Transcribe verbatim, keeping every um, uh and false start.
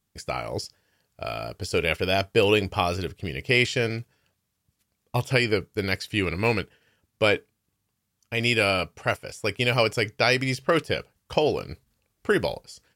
styles. Uh, episode after that, building positive communication. I'll tell you the, the next few in a moment, but I need a preface. Like, you know how it's like diabetes pro tip, colon, pre-bolus.